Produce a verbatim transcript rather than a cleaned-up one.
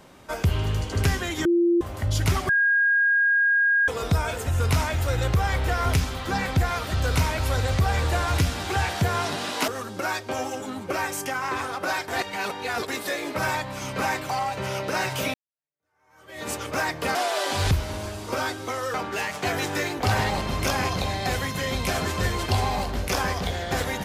Everything black, black heart, black heat, black guy, black bird, black everything black, black everything, everything all black, everything.